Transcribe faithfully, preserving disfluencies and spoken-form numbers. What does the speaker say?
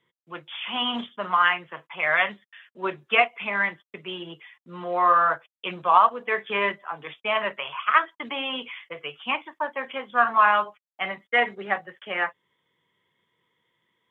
would change the minds of parents, would get parents to be more involved with their kids, understand that they have to be, that they can't just let their kids run wild, and instead we have this chaos.